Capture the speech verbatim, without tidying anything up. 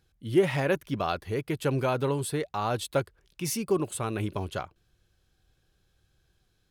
یہ حیرت کی بات ہے کہ چمگادڑوں سے آج تک کسی کو نقصان نہیں پہنچا۔